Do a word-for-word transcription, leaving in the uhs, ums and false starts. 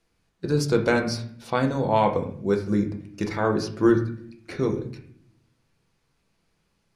It is the band's final album with lead guitarist Brett Kulick.